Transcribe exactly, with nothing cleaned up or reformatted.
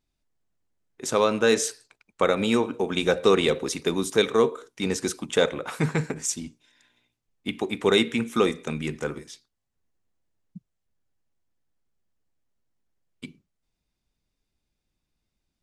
Esa banda es para mí ob- obligatoria, pues si te gusta el rock, tienes que escucharla. Sí. Y, po- y por ahí Pink Floyd también, tal vez. Y-